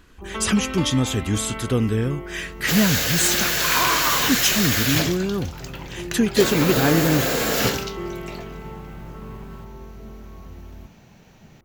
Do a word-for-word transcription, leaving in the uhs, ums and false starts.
삼십 분 지났어야 뉴스 뜨던데요. 그냥 뉴스가 엄청 느린 거예요. 트위터에서 이미 난리가 났어요.